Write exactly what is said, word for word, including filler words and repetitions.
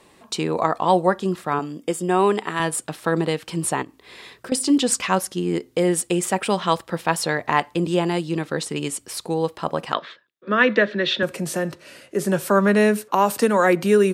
to are all working from is known as affirmative consent. Kristen Juskowski is a sexual health professor at Indiana University's School of Public Health. My definition of consent is an affirmative, often or ideally